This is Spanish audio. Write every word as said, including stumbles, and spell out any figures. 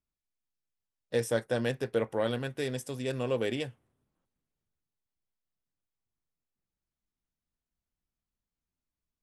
Exactamente, pero probablemente en estos días no lo vería.